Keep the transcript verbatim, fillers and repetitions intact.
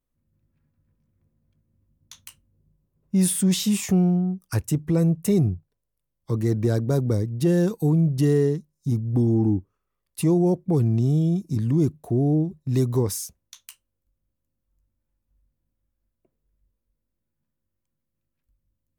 Iṣu sísun àti plantain ọ̀gẹ̀dẹ̀ àgbagbà jẹ́ oúnjẹ ìgboro tí ó wọ́pọ̀ ní ìlú Èkó, Lagos.